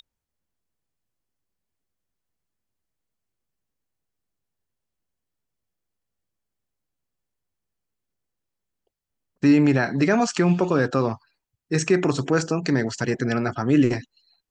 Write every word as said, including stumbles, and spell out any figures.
Sí, mira, digamos que un poco de todo. Es que por supuesto que me gustaría tener una familia.